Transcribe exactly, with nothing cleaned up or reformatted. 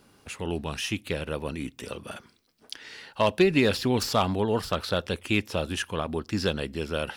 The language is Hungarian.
és valóban sikerre van ítélve. Ha a pé dé es jól számol, országszerte kétszáz iskolából tizenegyezer